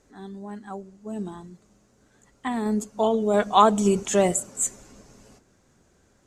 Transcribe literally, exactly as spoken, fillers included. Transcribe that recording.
and when a woman, and all were oddly dressed.